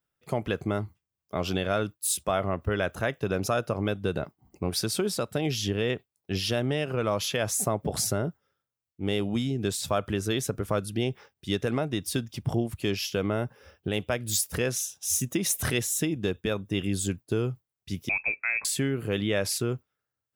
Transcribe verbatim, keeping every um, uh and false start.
Complètement. En général, tu perds un peu la track, tu as de la misère à te remettre dedans. Donc, c'est sûr et certain que je dirais jamais relâcher à cent pour cent, mais oui, de se faire plaisir, ça peut faire du bien. Puis il y a tellement d'études qui prouvent que justement, l'impact du stress, si tu es stressé de perdre tes résultats, puis que tu es anxieux relié à ça,